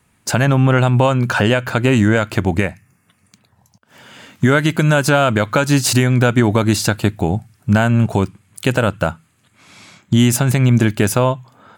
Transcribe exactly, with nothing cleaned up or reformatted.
자네 논문을 한번 간략하게 요약해보게. 요약이 끝나자 몇 가지 질의응답이 오가기 시작했고 난 곧 깨달았다. 이 선생님들께서